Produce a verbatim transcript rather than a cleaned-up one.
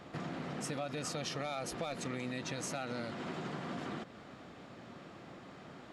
se va desfășura spațiului necesar